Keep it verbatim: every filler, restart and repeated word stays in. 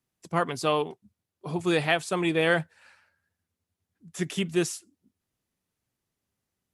department. So hopefully they have somebody there to keep this